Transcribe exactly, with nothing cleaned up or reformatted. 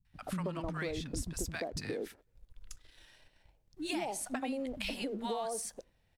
from, from an operations, operations perspective. perspective. Yes, I mean, it was